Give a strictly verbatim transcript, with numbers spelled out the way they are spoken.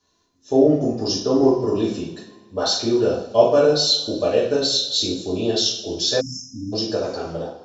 Fou un compositor molt prolífic, va escriure òperes, operetes, simfonies, concerts i música de cambra.